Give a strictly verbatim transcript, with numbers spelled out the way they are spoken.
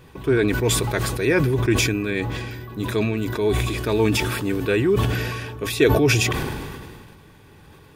То есть они просто так стоят, выключены, никому никаких талончиков не выдают. Все окошечки